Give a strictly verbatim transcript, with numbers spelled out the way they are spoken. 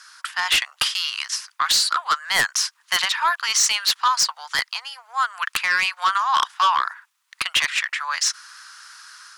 old-fashioned keys are so immense that it hardly seems possible that any one would carry one off, or, conjectured Joyce.